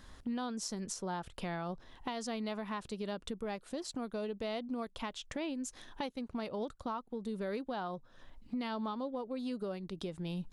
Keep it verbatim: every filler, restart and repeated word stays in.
"Nonsense," laughed Carol. "As I never have to get up to breakfast, nor go to bed, nor catch trains, I think my old clock will do very well. Now, Mamma, what were you going to give me?"